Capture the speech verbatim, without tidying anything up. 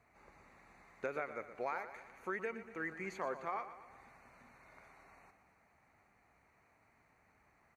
Does have the black Freedom three-piece hardtop.